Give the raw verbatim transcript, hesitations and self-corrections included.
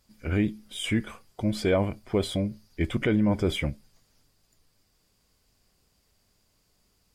Riz, sucre, conserves, poissons et toute l'alimentation.